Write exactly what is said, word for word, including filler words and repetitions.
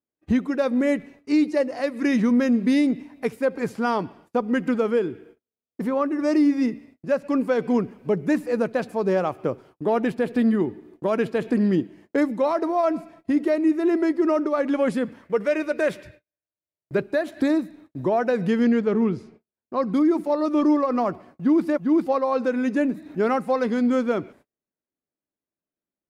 He could have made each and every human being except Islam submit to the will. If he wanted, very easy, just kun fayakun. But this is a test for the hereafter. God is testing you. God is testing me. If God wants, He can easily make you not do idol worship. But where is the test? The test is God has given you the rules. Now, do you follow the rule or not? You say you follow all the religions. You're not following Hinduism.